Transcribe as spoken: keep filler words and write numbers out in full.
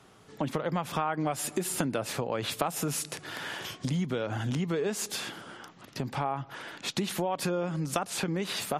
Und ich wollte euch mal fragen, was ist denn das für euch? Was ist Liebe? Liebe ist, habt ihr ein paar Stichworte, einen Satz für mich? Was